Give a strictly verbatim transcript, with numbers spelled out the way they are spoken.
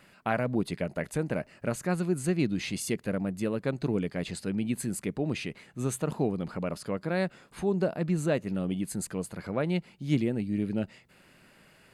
О работе контакт-центра рассказывает заведующий сектором отдела контроля качества медицинской помощи застрахованным Хабаровского края Фонда обязательного медицинского страхования Елена Юрьевна.